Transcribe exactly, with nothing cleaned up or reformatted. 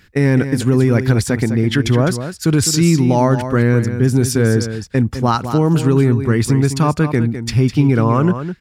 And, and it's really it's like really kind of second, second nature, nature to us. To us. So to so see, see large brands, brands businesses, businesses, and platforms, platforms really embracing, embracing this topic and, and taking it on, on